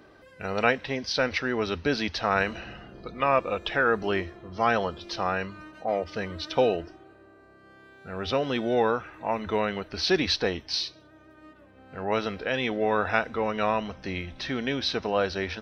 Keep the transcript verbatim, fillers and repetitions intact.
Now, the nineteenth century was a busy time, but not a terribly violent time, all things told. There was only war ongoing with the city-states. There wasn't any war ha going on with the two new civilizations